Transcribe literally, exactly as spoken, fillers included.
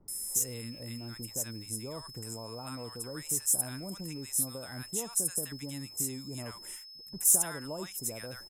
in, in nineteen seventies New York because a lot of landlords are racist, and one thing leads to another, and he also says they're beginning to, you know, start a life together